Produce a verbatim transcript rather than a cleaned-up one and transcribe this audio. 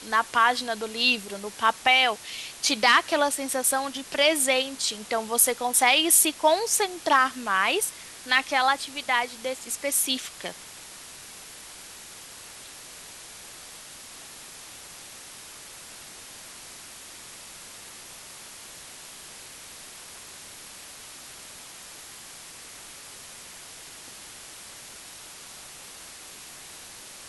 na página do livro, no papel, te dá aquela sensação de presente. Então, você consegue se concentrar mais naquela atividade específica.